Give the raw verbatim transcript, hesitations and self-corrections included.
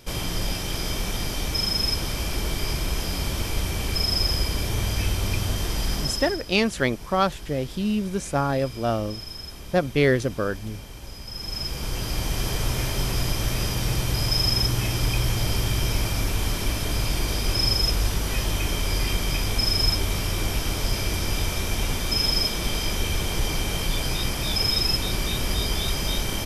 Instead of answering, Crossjay heaves a sigh of love that bears a burden.